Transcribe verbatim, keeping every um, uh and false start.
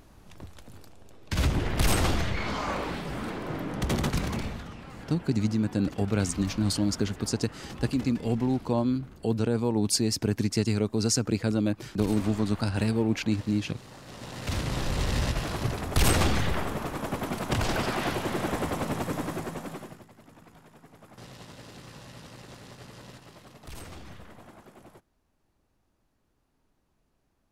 To, keď vidíme ten obraz dnešného Slovenska, že v podstate takým tým oblúkom od revolúcie spred tridsať rokov zasa prichádzame do úvodzovkách revolučných dní.